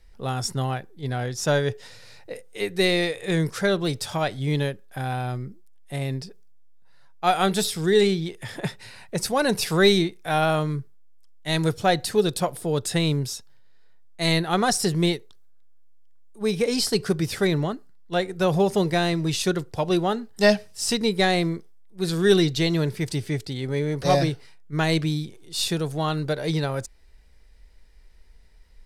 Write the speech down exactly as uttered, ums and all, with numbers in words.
last night, you know. So it, they're an incredibly tight unit, um, and I, I'm just really – it's one and three, um, and we've played two of the top four teams, and I must admit we easily could be three and one. Like the Hawthorn game, we should have probably won. Yeah. Sydney game was really genuine fifty-fifty. I mean, we probably yeah. maybe should have won, but, you know, it's